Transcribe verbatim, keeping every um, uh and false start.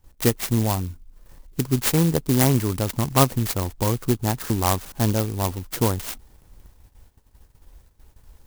Objection one. It would seem that the angel does not love himself both with natural love and a love of choice.